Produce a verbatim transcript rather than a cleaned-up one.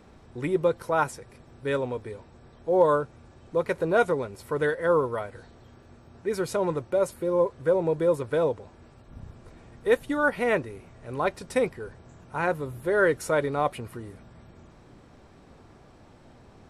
Liba Classic Velomobil, or look at the Netherlands for their Aerorider. These are some of the best velo Velomobiles available. If you are handy and like to tinker, I have a very exciting option for you.